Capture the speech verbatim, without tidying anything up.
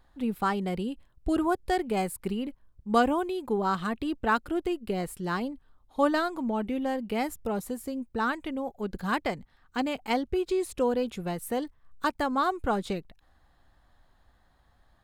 refinery, પૂર્વોત્તર gas grid, Barauni Guwahati પ્રાકૃતિક gas line, Hollong modular gas processing પ્લાન્ટનું ઉદ્ઘાટન અને એલપીજી સ્ટોરેજ વેસલ, આ તમામ પ્રોજેક્ટ